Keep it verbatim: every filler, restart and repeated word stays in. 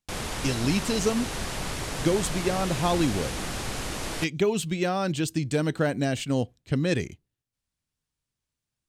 elitism goes beyond Hollywood. It goes beyond just the Democrat National Committee.